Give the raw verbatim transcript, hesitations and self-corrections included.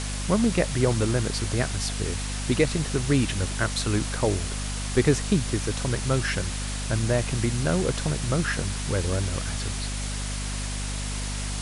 When we get beyond the limits of the atmosphere, we get into the region of absolute cold, because heat is atomic motion, and there can be no atomic motion where there are no atoms.